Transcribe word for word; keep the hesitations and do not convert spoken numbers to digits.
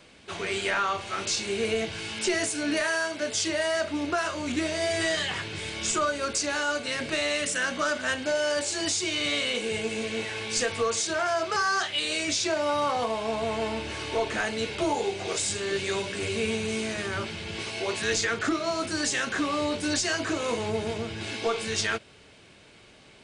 会要放弃，天是亮的却铺满乌云，所有焦点被闪光判了死刑。想做什么英雄？我看你不过是有病。我只想哭，只想哭，只想哭，我只想。